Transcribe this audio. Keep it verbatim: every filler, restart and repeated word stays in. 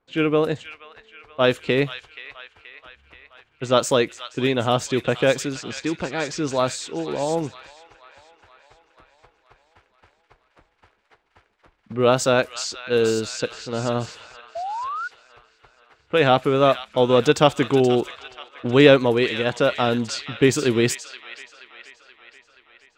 durability. five K. Because that's like three and a half steel pickaxes, and steel pickaxes last so long. Brass axe is six and a half. Pretty happy with that, although I did have to go way out my way to get it, and basically waste